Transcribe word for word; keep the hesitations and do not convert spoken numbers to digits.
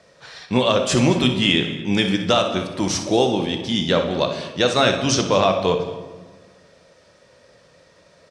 Ну, а чому тоді не віддати в ту школу, в якій я була? Я знаю дуже багато